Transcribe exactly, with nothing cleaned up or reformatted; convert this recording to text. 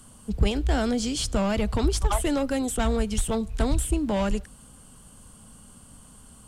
cinquenta anos de história. Como está sendo organizar uma edição tão simbólica?